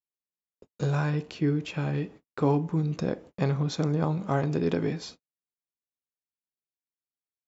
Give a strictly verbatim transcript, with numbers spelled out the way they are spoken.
Lai Kew Chai, Goh Boon Teck, and Hossan Leong are in the database.